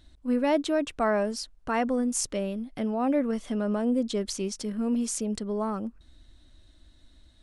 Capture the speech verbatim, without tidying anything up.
We read George Borrow's Bible in Spain and wandered with him among the gypsies to whom he seemed to belong.